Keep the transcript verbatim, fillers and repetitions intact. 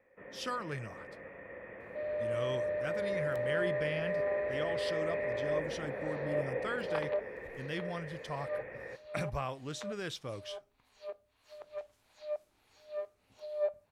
Certainly not. You know, Bethany and her merry band, they all showed up at the Jail Oversight Board meeting on Thursday, and they wanted to talk about, listen to this, folks.